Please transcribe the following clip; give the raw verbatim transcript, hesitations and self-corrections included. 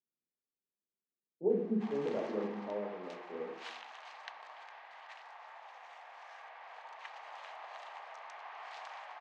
What did you think about Logan Paul in that day?